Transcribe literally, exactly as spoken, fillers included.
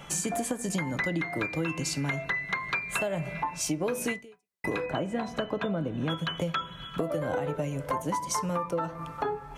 実質殺人のトリックを解いてしまい、さらに死亡推定時刻を改ざんしたことまで見破って僕のアリバイを崩してしまうとは。